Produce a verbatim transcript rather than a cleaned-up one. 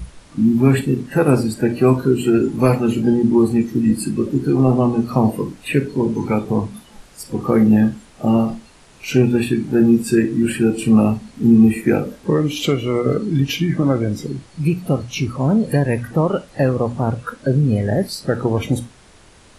I właśnie teraz jest taki okres, że ważne, żeby nie było znieczulicy, bo tutaj u nas mamy komfort, ciepło, bogato, spokojnie, a przyjeżdża się w granicy i już się zaczyna inny świat. Powiem szczerze, liczyliśmy na więcej. Wiktor Cichoń, dyrektor Europark Mielec. Jako właśnie